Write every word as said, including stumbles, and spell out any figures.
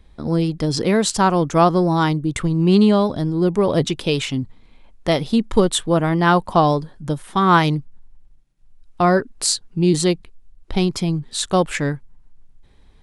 does Aristotle draw the line between menial and liberal education that he puts what are now called the fine arts, music, painting, sculpture,